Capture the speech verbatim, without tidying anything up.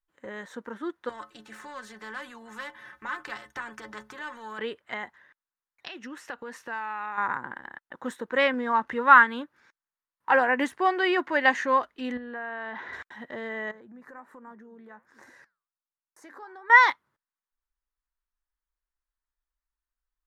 eh, soprattutto i tifosi della Juve, ma anche tanti addetti ai lavori, è, è giusta questa, questo premio a Piovani? Allora, rispondo io, poi lascio il, eh, il microfono a Giulia. Secondo me